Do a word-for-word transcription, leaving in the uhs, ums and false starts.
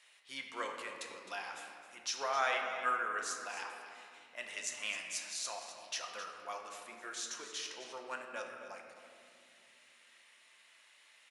He broke into a laugh, a dry, murderous laugh, and his hands sought each other while the fingers twitched over one another like